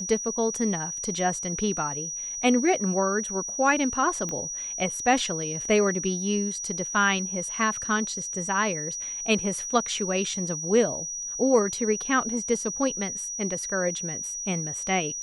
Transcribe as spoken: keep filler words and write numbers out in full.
difficult enough to Justin Peabody, and written words were quite impossible, especially if they were to be used to define his half-conscious desires and his fluctuations of will, or to recount his disappointments and discouragements and mistakes.